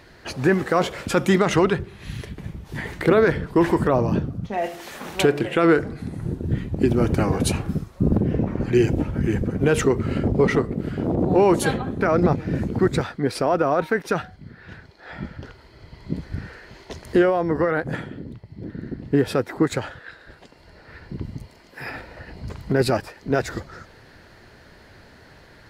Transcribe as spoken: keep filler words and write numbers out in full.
Idemo kaš, sad ti imaš ovdje krave, koliko krava? Četiri. Četiri krave i dva tavoca. Lijepo, lijepo. Nečko pošao ovce, ta odmah kuća mi je sada Arfekća. I ovamo gore je sad kuća Neđat, Nečko.